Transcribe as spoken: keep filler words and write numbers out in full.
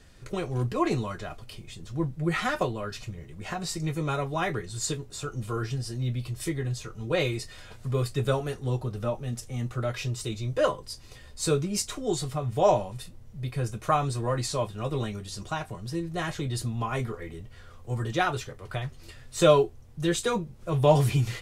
point where we're building large applications, we're, we have a large community. We have a significant amount of libraries with certain versions that need to be configured in certain ways for both development, local development, and production staging builds. So these tools have evolved because the problems were already solved in other languages and platforms. They've naturally just migrated over to JavaScript, okay? So they're still evolving